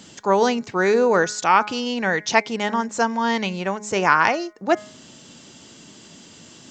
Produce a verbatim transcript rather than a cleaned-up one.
scrolling through or stalking or checking in on someone and you don't say hi? What